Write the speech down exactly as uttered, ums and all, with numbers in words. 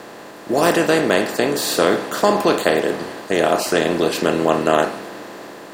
"Why do they make things so complicated?" he asked the Englishman one night.